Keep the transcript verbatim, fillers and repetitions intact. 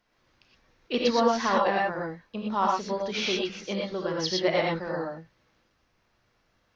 It was, however, impossible to shake his influence with the emperor.